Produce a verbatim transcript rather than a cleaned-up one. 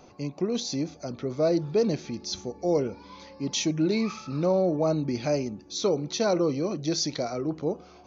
inclusive, and provide benefits for all. It should leave no one behind. So mukyalo oyo Jessica Alupo